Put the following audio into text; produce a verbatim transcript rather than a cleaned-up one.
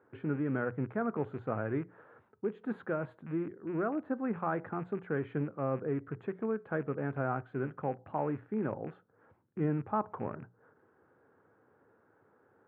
of the American Chemical Society, which discussed the relatively high concentration of a particular type of antioxidant called polyphenols in popcorn.